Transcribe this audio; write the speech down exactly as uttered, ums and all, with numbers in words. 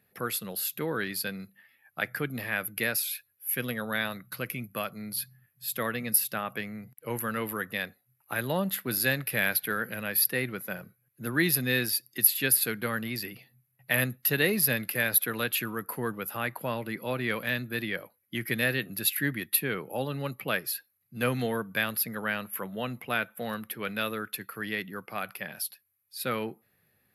personal stories, and I couldn't have guests fiddling around, clicking buttons, starting and stopping over and over again. I launched with Zencastr, and I stayed with them. The reason is it's just so darn easy. And today's Zencastr lets you record with high-quality audio and video. You can edit and distribute too, all in one place. No more bouncing around from one platform to another to create your podcast. So